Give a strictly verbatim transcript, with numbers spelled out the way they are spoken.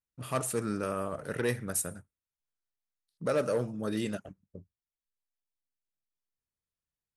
بحرف ال- الر مثلا، بلد أو مدينة.